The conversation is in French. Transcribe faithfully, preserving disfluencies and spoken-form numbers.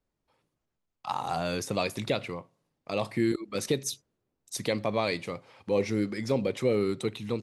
Ah, ça va rester le cas, tu vois. Alors que au basket, c'est quand même pas pareil, tu vois. Bon, je, exemple, bah, tu vois, euh, toi, Cleveland,